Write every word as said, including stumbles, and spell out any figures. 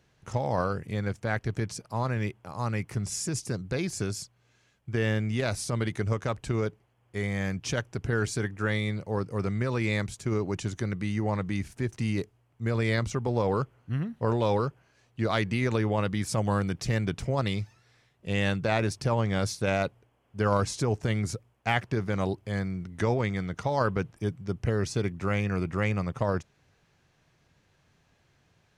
car. And in fact, if it's on a, on a consistent basis, then yes, somebody can hook up to it and check the parasitic drain or, or the milliamps to it, which is going to be, you want to be fifty milliamps or below mm-hmm. or lower. You ideally want to be somewhere in the ten to twenty. And that is telling us that there are still things active and, uh, and going in the car, but it, the parasitic drain or the drain on the car